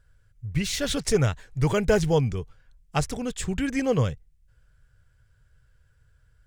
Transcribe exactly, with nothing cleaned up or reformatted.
বিশ্বাস হচ্ছে না দোকানটা আজ বন্ধ! আজ তো কোনো ছুটির দিনও নয়।